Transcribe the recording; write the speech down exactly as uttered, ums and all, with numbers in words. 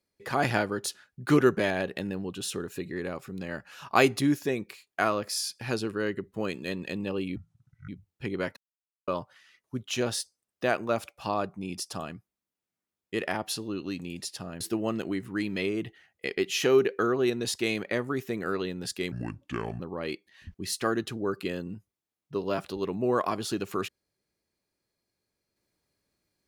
Kai Havertz, good or bad, and then we'll just sort of figure it out from there. I do think Alex has a very good point, and, and Nelly, you, you piggyback well. We just, that left pod needs time. It absolutely needs time. It's the one that we've remade. It showed early in this game, everything early in this game went down the right. We started to work in the left a little more. Obviously, the first